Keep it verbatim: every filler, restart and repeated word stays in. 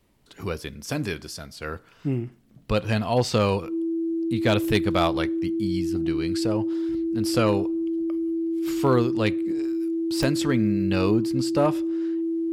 who has the incentive to censor. Mm. But then also, you got to think about like the ease of doing so. And so, for like censoring nodes and stuff,